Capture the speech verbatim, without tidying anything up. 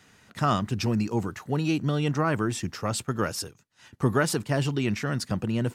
Com to join the over twenty-eight million drivers who trust Progressive. Progressive Casualty Insurance Company and